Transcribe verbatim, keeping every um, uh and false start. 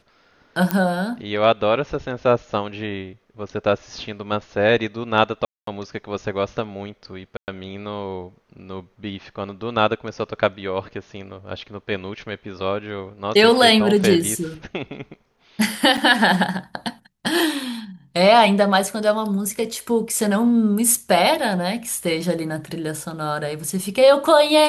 Aham. E eu adoro essa sensação de você estar assistindo uma série e do nada toca uma música que você gosta muito. E pra mim no, no Beef, quando do nada começou a tocar Bjork, assim, no- acho que no penúltimo episódio, eu- nossa, eu Eu fiquei tão lembro feliz. disso. É, ainda mais quando é uma música, tipo, que você não espera, né, que esteja ali na trilha sonora. Aí você fica, eu conheço!